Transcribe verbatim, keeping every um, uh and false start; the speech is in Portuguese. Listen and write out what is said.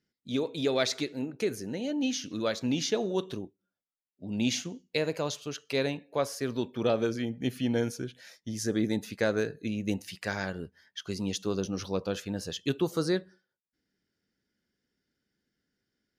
E eu, e eu acho que, quer dizer, nem é nicho. Eu acho que nicho é o outro. O nicho é daquelas pessoas que querem quase ser doutoradas em, em finanças e saber identificar, identificar as coisinhas todas nos relatórios financeiros. Eu estou a fazer